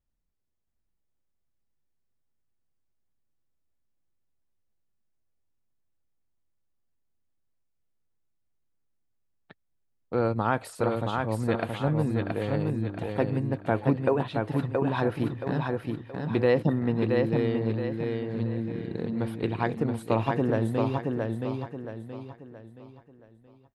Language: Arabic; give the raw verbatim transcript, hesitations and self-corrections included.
آه، معاك الصراحة آه، فشخ. معاك هو من الصراحة فشخ. الأفلام هو من ال- الأفلام اللي بتحتاج اللي منك بتحتاج مجهود قوي منك عشان تفهم مجهود قوي كل حاجة عشان فيه، تفهم كل ها؟ حاجة فيه، ها؟ بداية من بداية ال من ال من ال- من المف... الحاجات المف... المصطلحات الحاجات العلمية، المصطلحات العلمية.